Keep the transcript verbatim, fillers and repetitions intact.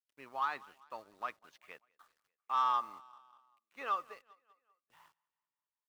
I mean, why I just don't like this kid. Um, you know, they,